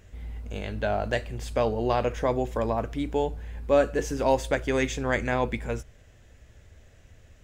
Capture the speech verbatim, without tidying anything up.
and uh, that can spell a lot of trouble for a lot of people. But this is all speculation right now because